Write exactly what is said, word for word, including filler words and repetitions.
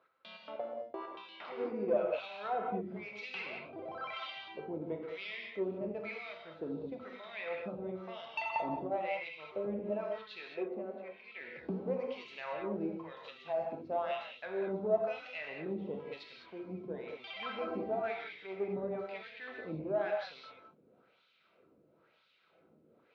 Hey, before the big premiere, go to N W R for some Super Mario coloring fun on Friday, April third at hour two, Midtown two Theaters. For the kids an hour early for a fantastic time. Everyone's welcome and admission is completely free. You'll get to draw your favorite Mario characters and grab some